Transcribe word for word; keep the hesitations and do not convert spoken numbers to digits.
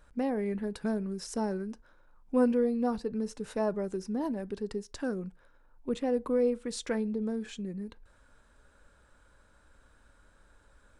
Mary in her turn was silent, wondering not at Mister Fairbrother's manner but at his tone, which had a grave restrained emotion in it.